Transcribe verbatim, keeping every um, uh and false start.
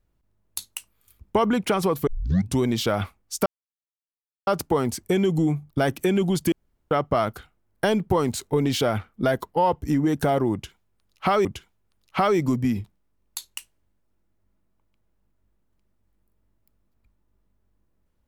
Public transport for to Onitsha. Start point Enugu, like Enugu State Park. End point Onitsha, like up Iweka Road. How it, how it go be?